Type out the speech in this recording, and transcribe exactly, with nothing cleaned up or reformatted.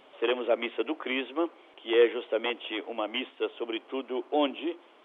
teremos a missa do Crisma, que é justamente uma missa, sobretudo, onde